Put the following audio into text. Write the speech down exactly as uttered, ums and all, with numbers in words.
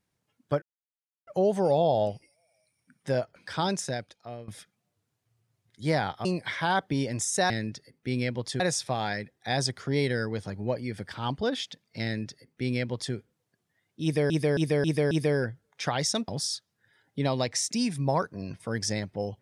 but overall, the concept of, yeah, being happy and sad and being able to be satisfied as a creator with like what you've accomplished and being able to either, either, either, either, either try something else, you know, like Steve Martin, for example,